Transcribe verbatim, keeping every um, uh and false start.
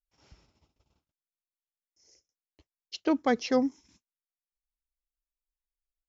Что почем?